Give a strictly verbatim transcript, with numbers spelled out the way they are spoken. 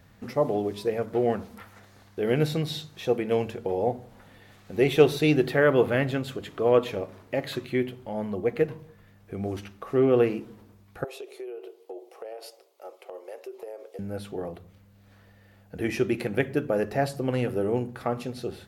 trouble which they have borne. Their innocence shall be known to all, and they shall see the terrible vengeance which God shall execute on the wicked, who most cruelly persecuted, oppressed, and tormented them in this world, and who shall be convicted by the testimony of their own consciences,